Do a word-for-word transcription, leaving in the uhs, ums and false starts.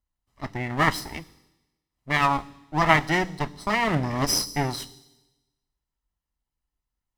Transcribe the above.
at the university. Now, what I did to plan this is